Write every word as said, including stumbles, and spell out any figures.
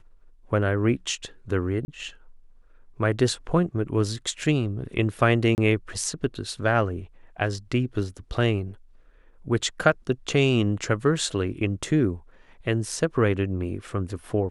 When I reached the ridge, my disappointment was extreme in finding a precipitous valley as deep as the plain, which cut the chain transversely in two and separated me from the four